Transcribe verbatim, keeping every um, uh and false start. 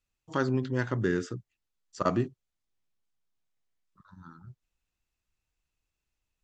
faz muito minha cabeça, sabe?